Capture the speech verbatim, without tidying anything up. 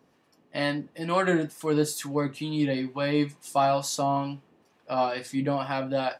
And in order for this to work, you need a WAV file song. Uh, if you don't have that,